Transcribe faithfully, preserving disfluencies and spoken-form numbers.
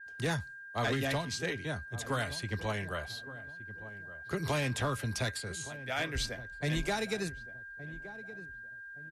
Yeah. Uh, At we've Yankee talked, Stadium. Yeah, it's grass. He can play in grass. He can play in grass. Couldn't play in turf in Texas. Yeah, I understand. And you got to get his. And you got to get his.